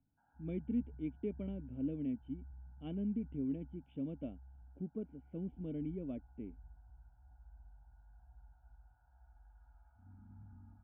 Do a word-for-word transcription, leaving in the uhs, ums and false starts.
मैत्रीत एकटेपणा घालवण्याची, आनंदी ठेवण्याची क्षमता खूपच संस्मरणीय वाटते.